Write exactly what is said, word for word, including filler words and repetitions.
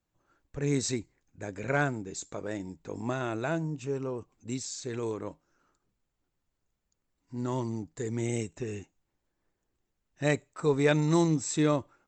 presi da grande spavento, ma l'angelo disse loro: non temete, ecco vi annunzio